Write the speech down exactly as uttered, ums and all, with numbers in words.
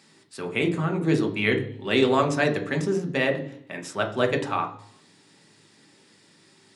So Hakon Grizzlebeard lay alongside the princess's bed and slept like a top.